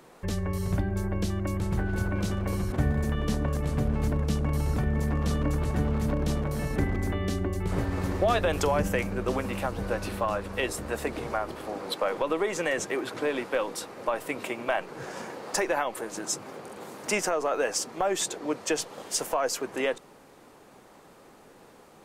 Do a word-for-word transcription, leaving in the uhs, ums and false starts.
Why then do I think that the Windy Campton thirty-five is the thinking man's performance boat? Well, the reason is it was clearly built by thinking men. Take the helm, for instance. Details like this, most would just suffice with the edge.